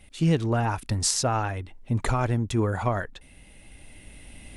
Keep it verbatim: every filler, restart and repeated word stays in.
She had laughed and sighed and caught him to her heart.